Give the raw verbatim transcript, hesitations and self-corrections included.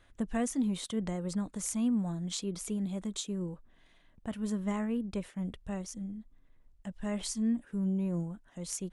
The person who stood there was not the same one she had seen hitherto, but was a very different person, a person who knew her secret.